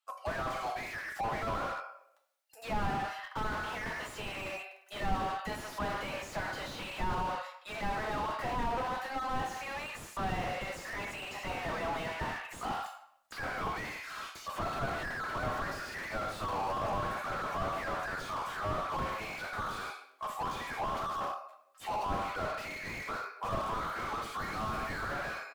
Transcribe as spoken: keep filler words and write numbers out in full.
the playoffs will be here before we know that. Yeah, um, here at the stadium, you know, this is when things start to shake out. You never know what could happen within the last few weeks, but it's crazy to think that we only have nine weeks left. Yeah, it'll be a fun time here. Your playoff race is heating up, so uh, a lot of competitive hockey out there. So if you're not going games in person, unfortunately you can watch us on Full Hockey dot T V. But without further ado, let's bring on Aaron and